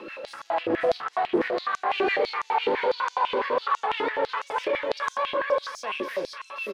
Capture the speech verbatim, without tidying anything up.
Safe.